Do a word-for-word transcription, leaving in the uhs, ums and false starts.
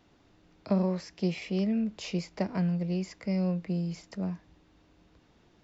русский фильм чисто английское убийство